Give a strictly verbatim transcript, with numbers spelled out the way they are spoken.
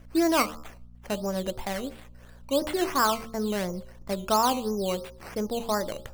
"Fear not," said one of the parents. "Go to your house and learn that God rewards simple-hearted."